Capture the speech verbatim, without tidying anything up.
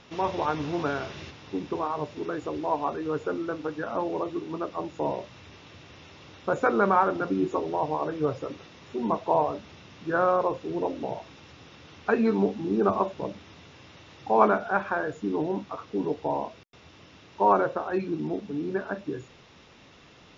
الله عنهما كنت مع رسول الله صلى الله عليه وسلم فجاءه رجل من الأنصار فسلم على النبي صلى الله عليه وسلم ثم قال يا رسول الله أي المؤمنين أفضل؟ قال أحاسنهم خلقا. قال فأي المؤمنين أكيس؟